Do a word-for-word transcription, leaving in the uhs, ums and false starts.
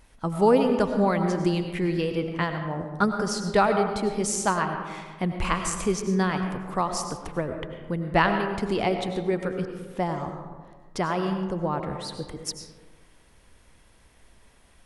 Avoiding the horns of the infuriated animal, Uncas darted to his side and passed his knife across the throat. When bounding to the edge of the river, it fell, dyeing the waters with its